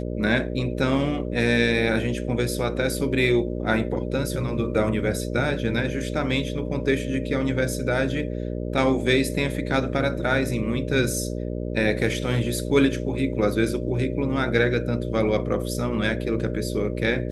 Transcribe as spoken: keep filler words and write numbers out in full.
né? Então, é, a gente conversou até sobre o- a importância ou não do- da universidade, né? Justamente no contexto de que a universidade talvez tenha ficado para trás em muitas, é, questões de escolha de currículo. Às vezes o currículo não agrega tanto valor à profissão, não é aquilo que a pessoa quer.